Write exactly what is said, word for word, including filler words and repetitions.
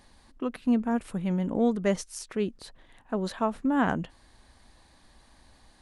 looking about for him in all the best streets. I was half mad.